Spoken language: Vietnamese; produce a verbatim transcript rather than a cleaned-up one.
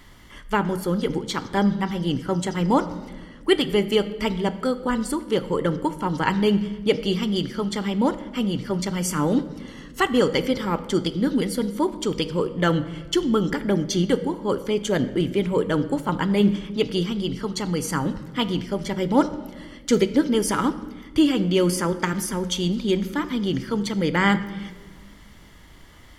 Và một số nhiệm vụ trọng tâm năm hai nghìn không trăm hai mươi mốt. Quyết định về việc thành lập cơ quan giúp việc Hội đồng Quốc phòng và An ninh nhiệm kỳ hai nghìn không trăm hai mươi mốt đến hai nghìn không trăm hai mươi sáu. Phát biểu tại phiên họp, Chủ tịch nước Nguyễn Xuân Phúc, Chủ tịch Hội đồng, chúc mừng các đồng chí được Quốc hội phê chuẩn Ủy viên Hội đồng Quốc phòng An ninh nhiệm kỳ hai nghìn không trăm mười sáu đến hai nghìn không trăm hai mươi mốt. Chủ tịch nước nêu rõ, thi hành điều sáu tám sáu chín Hiến pháp hai nghìn không trăm mười ba,